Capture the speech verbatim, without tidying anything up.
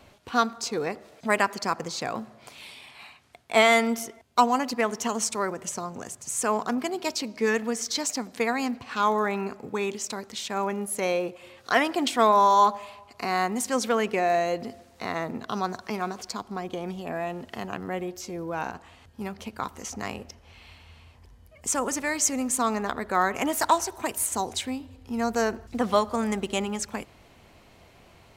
pump to it right off the top of the show. And I wanted to be able to tell a story with the song list. So I'm Gonna Get You Good was just a very empowering way to start the show and say, I'm in control, and this feels really good, and I'm on, the, you know, I'm at the top of my game here, and, and I'm ready to, uh, you know, kick off this night. So it was a very soothing song in that regard, and it's also quite sultry. You know, the, the vocal in the beginning is quite